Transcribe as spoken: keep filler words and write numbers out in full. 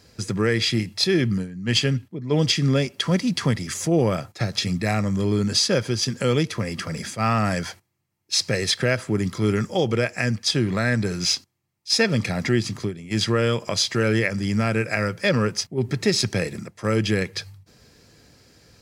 The Beresheet two moon mission would launch in late twenty twenty-four, touching down on the lunar surface in early twenty twenty-five. Spacecraft would include an orbiter and two landers. Seven countries, including Israel, Australia and the United Arab Emirates, will participate in the project.